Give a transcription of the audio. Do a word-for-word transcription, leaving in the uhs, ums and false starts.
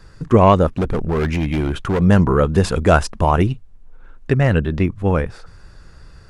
"Draw the flippant words you use to a member of this august body?" demanded a deep voice.